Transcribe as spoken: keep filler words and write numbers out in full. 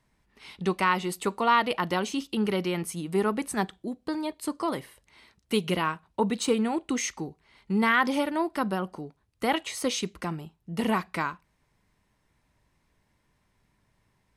Dokáže z čokolády a dalších ingrediencí vyrobit snad úplně cokoliv. Tygra, obyčejnou tušku, nádhernou kabelku, terč se šipkami, draka.